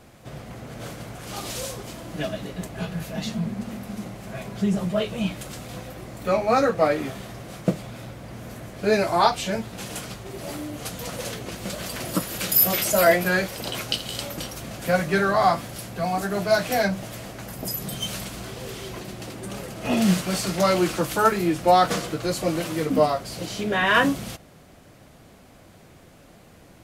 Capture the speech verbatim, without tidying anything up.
No, I didn't. Not professional. Alright, please don't bite me. Don't let her bite you. It ain't an option. Oh, sorry. Okay. Gotta get her off. Don't let her go back in. This is why we prefer to use boxes, but this one didn't get a box. Is she mad?